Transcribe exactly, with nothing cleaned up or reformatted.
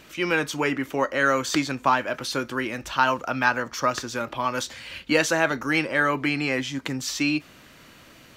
A few minutes away before Arrow Season five Episode three entitled A Matter of Trust is upon us. Yes, I have a green Arrow beanie, as you can see.